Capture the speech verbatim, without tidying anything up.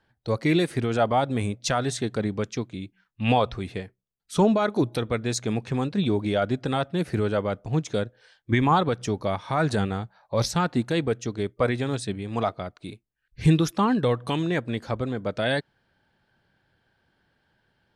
तो अकेले फिरोजाबाद में ही चालीस के करीब बच्चों की मौत हुई है। सोमवार को उत्तर प्रदेश के मुख्यमंत्री योगी आदित्यनाथ ने फिरोजाबाद पहुंचकर बीमार बच्चों का हाल जाना और साथ ही कई बच्चों के परिजनों से भी मुलाकात की। हिंदुस्तान डॉट कॉम ने अपनी खबर में बताया